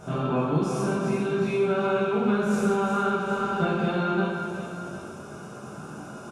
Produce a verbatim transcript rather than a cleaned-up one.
وبست الجبال بسا